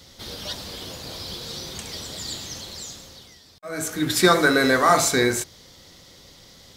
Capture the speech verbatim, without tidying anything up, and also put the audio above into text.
La descripción del elevarse es